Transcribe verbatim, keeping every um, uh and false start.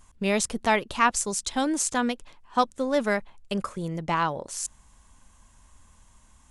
Mirror's cathartic capsules tone the stomach, help the liver, and clean the bowels.